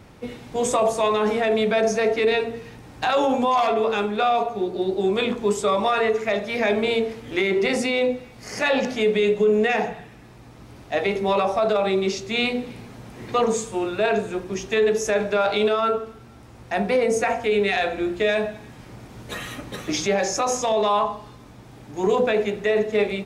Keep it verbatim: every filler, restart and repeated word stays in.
توصف صناهي همي برزكرن او مال واملاك وملك وسامان خلقي همي لدزين خلقي بگنه اوید مالا خداری نشتی ترس و لرز و کشتن بسردا اینان ام بهن سحکه اینه ابلوکه اشتی هسته سالا گروپه که درکوی